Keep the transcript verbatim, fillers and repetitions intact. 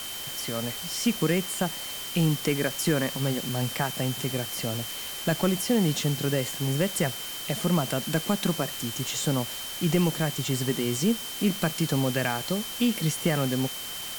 Sicurezza e integrazione, o meglio mancata integrazione. La coalizione di centrodestra in Svezia è formata da quattro partiti. Ci sono i democratici svedesi, il partito moderato, i cristiano-democratici